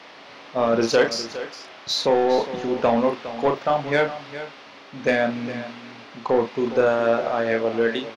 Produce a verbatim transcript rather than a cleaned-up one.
uh, results. So you download code from here, then go to the I have already